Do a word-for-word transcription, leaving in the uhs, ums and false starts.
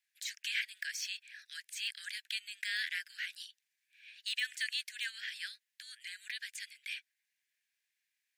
죽게 하는 것이 어찌 어렵겠는가라고 하니 이병정이 두려워하여 또 뇌물을 바쳤는데